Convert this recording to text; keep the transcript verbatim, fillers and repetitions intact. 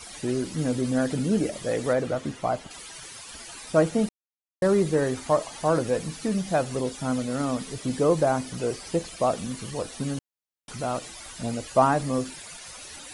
to, you know, the American media. They write about these five. So I think very, very heart, heart of it, and students have little time on their own, if you go back to those six buttons of what human is about and the five most